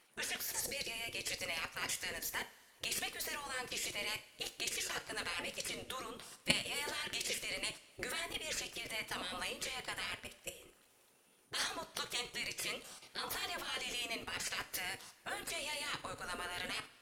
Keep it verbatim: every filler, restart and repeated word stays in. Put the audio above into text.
Işıksız bir yaya geçidine yaklaştığınızda geçmek üzere olan kişilere ilk geçiş hakkını vermek için durun ve yayalar geçişlerini güvenli bir şekilde tamamlayıncaya kadar bekleyin. Daha mutlu kentler için Antalya Valiliği'nin başlattığı Önce Yaya uygulamalarına